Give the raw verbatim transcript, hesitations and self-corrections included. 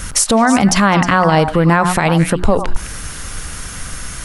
Storm and Time allied were now fighting for Pope.